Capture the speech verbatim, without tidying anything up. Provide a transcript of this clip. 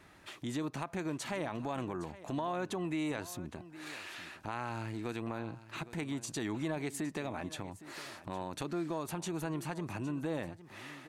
이제부터 핫팩은 차에 양보하는 걸로. 고마워요 쫑디 하셨습니다. 아 이거 정말 핫팩이 진짜 요긴하게 쓸 때가 많죠. 어 저도 이거 삼칠구사님 사진 봤는데